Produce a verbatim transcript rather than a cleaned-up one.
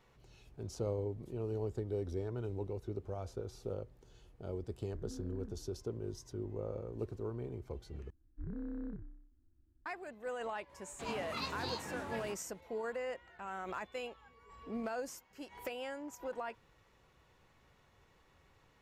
And so, you know, the only thing to examine, and we'll go through the process uh, uh, with the campus and with the system, is to uh, look at the remaining folks in the building. I would really like to see it. I would certainly support it. Um, I think most fans would like